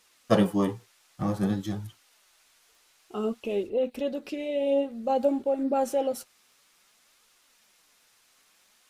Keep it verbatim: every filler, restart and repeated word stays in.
stare fuori, una cosa del genere. Ah, ok. E credo che vada un po' in base alla